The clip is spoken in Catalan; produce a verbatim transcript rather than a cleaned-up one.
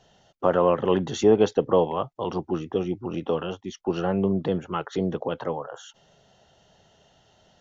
Per a la realització d'aquesta prova, els opositors i opositores disposaran d'un temps màxim de quatre hores.